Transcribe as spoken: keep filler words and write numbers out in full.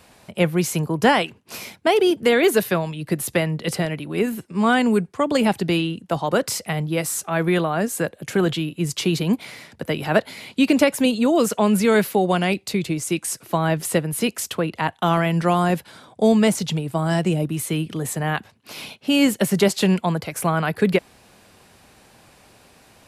every single day. Maybe there is a film you could spend eternity with. Mine would probably have to be The Hobbit, and yes, I realise that a trilogy is cheating, but there you have it. You can text me yours on zero four one eight, two two six, five seven six, tweet at R N Drive, or message me via the A B C Listen app. Here's a suggestion on the text line I could get.